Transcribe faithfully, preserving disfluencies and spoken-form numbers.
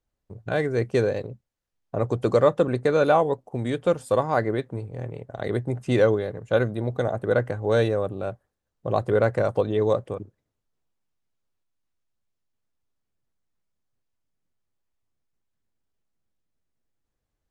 حاجة زي كده يعني. انا كنت جربت قبل كده لعبة الكمبيوتر، صراحة عجبتني يعني، عجبتني كتير قوي يعني. مش عارف دي ممكن اعتبرها كهواية ولا ولا اعتبرها كتضييع وقت ولا.